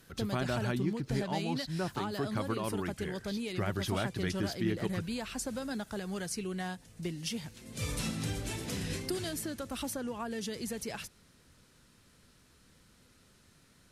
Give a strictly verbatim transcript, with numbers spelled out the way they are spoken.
To find out how you can pay almost nothing for covered auto repairs. Drivers who activate this vehicle حسب ما نقل مراسلنا بالجهة. تونس تتحصل على جائزة أحسن